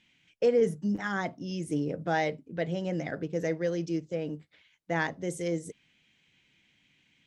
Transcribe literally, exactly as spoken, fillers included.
it is not easy, but, but hang in there, because I really do think that this is